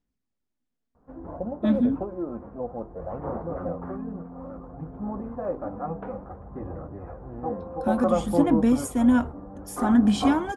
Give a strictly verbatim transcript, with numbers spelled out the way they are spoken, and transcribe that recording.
そもそもソユの方って何なんですかね。そういう見積もり依頼が何件か来てるので。Kanka düşünsene beş sene sana bir şey anlat.